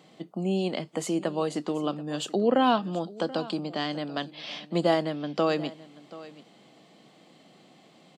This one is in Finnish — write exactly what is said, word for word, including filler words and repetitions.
niin, että siitä voisi tulla myös ura, mutta toki mitä enemmän, mitä enemmän toimit